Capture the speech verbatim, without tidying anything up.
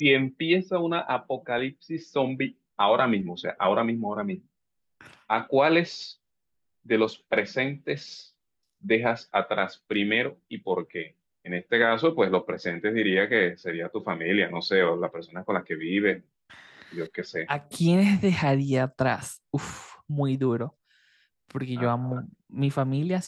si empieza una apocalipsis zombie ahora mismo, o sea, ahora mismo, ahora mismo, ¿a cuáles de los presentes dejas atrás primero y por qué? En este caso, pues los presentes diría que sería tu familia, no sé, o las personas con las que vives, yo qué sé. ¿A quiénes dejaría atrás? Uf, muy duro, porque yo amo, Ah, mi familia